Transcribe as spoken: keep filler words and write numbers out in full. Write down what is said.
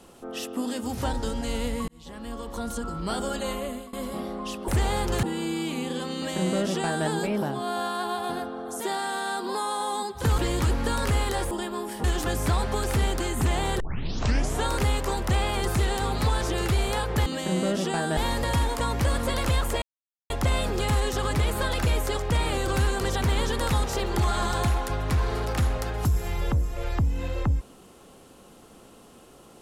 Je pourrais vous pardonner, jamais reprendre ce qu'on m'a volé. Je pourrais ne fuir, mais je crois. Ça monte, les rues t'en la souris mon feu, je me sens pousser des ailes. Sans est compté sur moi, je vis à peine, mais je mène. Quand toutes ces lumières s'éteignent, je redescends les quais sur tes rues, mais jamais je ne rentre chez moi.